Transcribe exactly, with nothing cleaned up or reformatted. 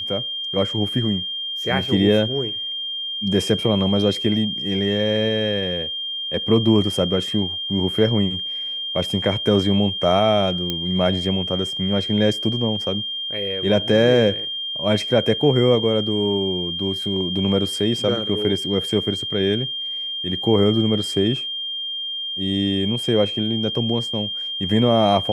tá? Eu acho o Ruff ruim. Você Eu não acha o Ruff queria ruim? decepcionar, não, mas eu acho que ele, ele é, é produto, sabe? Eu acho que o, o Ruff é ruim. Eu acho que tem cartelzinho montado, imagenzinha montada assim. Eu acho que ele não é isso tudo, não, sabe? É, Ele vamos ver, até. né? Eu acho que ele até correu agora do, do, do número seis, sabe? Que o Ganrou. oferece- o U F C ofereceu pra ele. Ele correu do número seis. E não sei, eu acho que ele ainda é tão bom assim, não. E vendo a, a